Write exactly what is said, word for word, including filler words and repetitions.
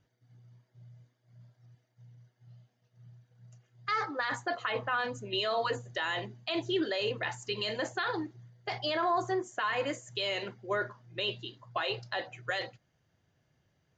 At last the python's meal was done, and he lay resting in the sun. The animals inside his skin were making quite a dreadful